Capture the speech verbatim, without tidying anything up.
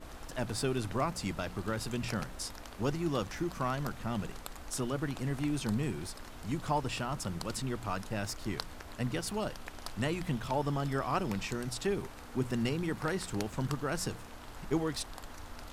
This episode is brought to you by Progressive Insurance. Whether you love true crime or comedy, celebrity interviews or news, you call the shots on what's in your podcast queue. And guess what? Now you can call them on your auto insurance too, with the Name Your Price tool from Progressive. It works